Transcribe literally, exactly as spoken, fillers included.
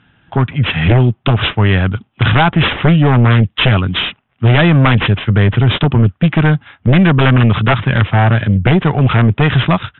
kort iets heel tofs voor je hebben. De gratis Free Your Mind Challenge. Wil jij je mindset verbeteren, stoppen met piekeren, minder belemmerende gedachten ervaren en beter omgaan met tegenslag?